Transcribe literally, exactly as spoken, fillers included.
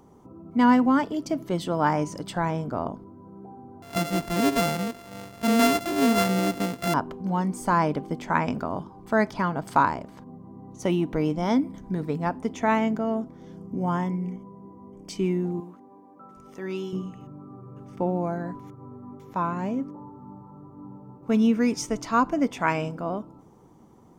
Now I want you to visualize a triangle. As you breathe in, imagine you are moving up one side of the triangle for a count of five. So you breathe in, moving up the triangle, one, two, three, four, five. When you reach the top of the triangle,